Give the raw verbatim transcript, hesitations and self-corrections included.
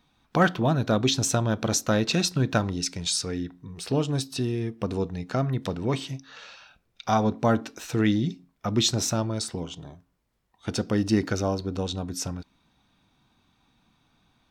Part один – это обычно самая простая часть, ну и там есть, конечно, свои сложности, подводные камни, подвохи. А вот Part три обычно самая сложная. Хотя, по идее, казалось бы, должна быть самая